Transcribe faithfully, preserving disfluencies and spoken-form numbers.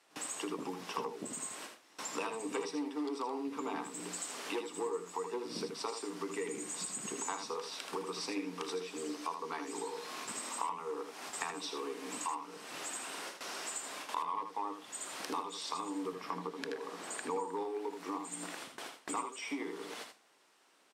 to the Bunto. Then, facing to his own command, gives word for his successive brigades to pass us with the same position of the manual, honor answering honor. On our part, not a sound of trumpet more, nor roll of drum, not a cheer,